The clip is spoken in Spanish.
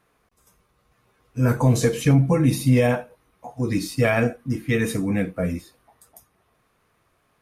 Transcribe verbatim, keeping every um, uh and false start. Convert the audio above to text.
La concepción policía judicial difiere según el país.